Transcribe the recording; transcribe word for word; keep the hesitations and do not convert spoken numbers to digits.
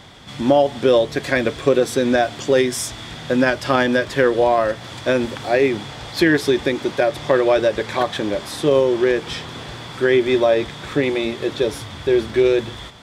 malt bill to kind of put us in that place and that time, that terroir. And I seriously think that that's part of why that decoction got so rich, gravy-like, creamy. It just, there's good